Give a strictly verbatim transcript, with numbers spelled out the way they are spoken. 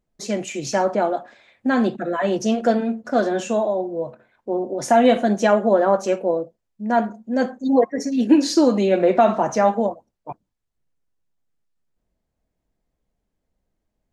线取消掉了。那你本来已经跟客人说哦，我我我三月份交货，然后结果那那因为这些因素，你也没办法交货。